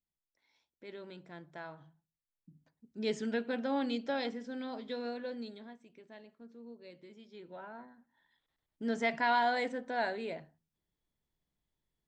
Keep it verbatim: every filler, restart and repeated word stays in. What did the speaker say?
pero me encantaba. Y es un recuerdo bonito, a veces uno, yo veo los niños así que salen con sus juguetes y llego a... No se ha acabado eso todavía.